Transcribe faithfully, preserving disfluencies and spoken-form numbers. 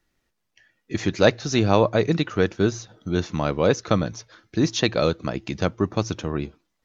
If you'd like to see how I integrate this with my voice commands, please check out my GitHub repository.